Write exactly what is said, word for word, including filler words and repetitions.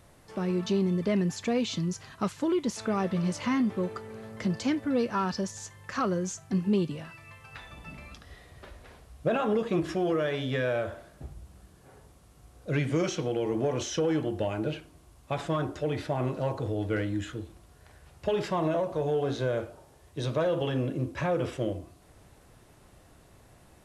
by Eugene in the demonstrations are fully described in his handbook, Contemporary Artists, Colours and Media. When I'm looking for a, uh, a reversible or a water-soluble binder, I find polyphenol alcohol very useful. Polyphenol alcohol is, a, is available in, in powder form.